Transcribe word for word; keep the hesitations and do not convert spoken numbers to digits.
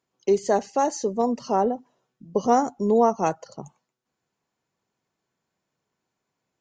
et sa face ventrale brun noirâtre.